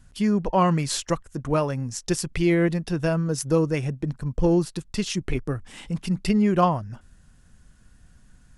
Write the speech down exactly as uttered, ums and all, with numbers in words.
Cube armies struck the dwellings, disappeared into them as though they had been composed of tissue paper, and continued on.